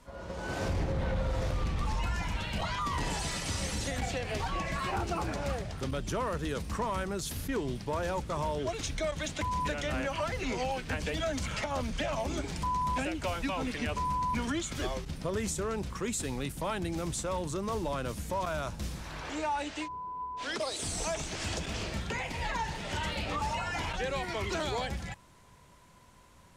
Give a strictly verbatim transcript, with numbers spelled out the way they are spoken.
The majority of crime is fueled by alcohol. Why don't you go arrest the that gave me a hiding? Oh, if you don't calm down, that guy involved in the other arrested. Police are increasingly finding themselves in the line of fire. Yeah, I did. Get off of me, right?